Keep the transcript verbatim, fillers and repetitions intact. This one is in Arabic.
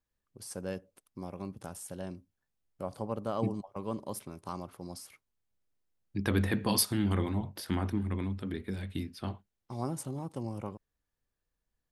والسادات، المهرجان بتاع السلام. يعتبر ده أول مهرجان أصلا اتعمل في مصر. انت بتحب اصلا المهرجانات؟ سمعت مهرجانات قبل كده اكيد، صح؟ هو أنا سمعت مهرجان